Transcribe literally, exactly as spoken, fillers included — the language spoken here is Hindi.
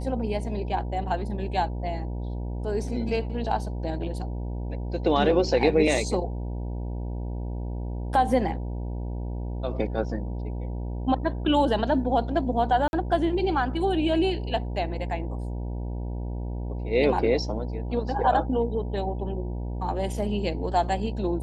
चलो भैया से मिलके आते हैं, भाभी से मिलके आते हैं, तो इसलिए फिर जा सकते हैं अगले साल। तो तुम्हारे वो सगे भैया हैं क्या? कजिन है। ओके कजिन, ठीक है। मतलब क्लोज है, मतलब बहुत मतलब बहुत ज्यादा, मतलब कजिन भी नहीं मानती, वो रियली लगता है मेरे काइंड ऑफ। ओके ओके समझ गया कि वो ज्यादा क्लोज होते हो तुम लोग। हाँ वैसा ही है, वो ज्यादा ही क्लोज